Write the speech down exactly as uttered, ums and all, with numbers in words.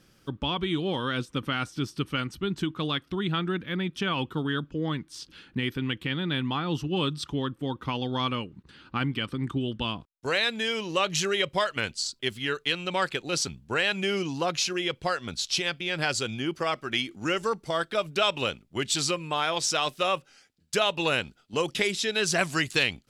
Bobby Orr as the fastest defenseman to collect three hundred N H L career points. Nathan McKinnon and Miles Wood scored for Colorado. I'm Gethin Coolbaugh. Brand new luxury apartments. If you're in the market, listen. Brand new luxury apartments. Champion has a new property, River Park of Dublin, which is a mile south of Dublin. Location is everything.